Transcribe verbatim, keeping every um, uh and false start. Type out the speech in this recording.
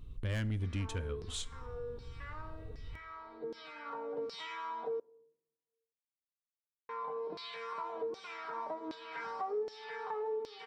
Spare me the details.